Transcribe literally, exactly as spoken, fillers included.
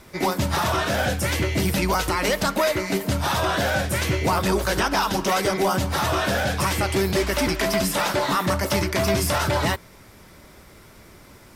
Hivi wataleta kweli? Wameukanyaga moto wa jangwani. Hasa twende kachiri kachiri sana, mama kachiri kachiri sana.